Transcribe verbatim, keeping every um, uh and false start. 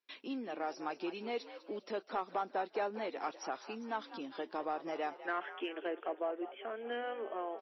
ինը ռազմագերիներ, ութը քաղբանտարկյալներ, Արցախի նախկին ղեկավարները։ Նախկին ղեկավարությանը